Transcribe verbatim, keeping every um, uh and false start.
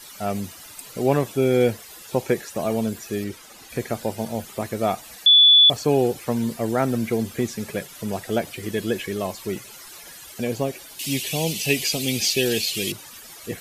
Um, but one of the topics that I wanted to pick up off, off the back of that, I saw from a random Jordan Peterson clip from like a lecture he did literally last week. And it was like, you can't take something seriously if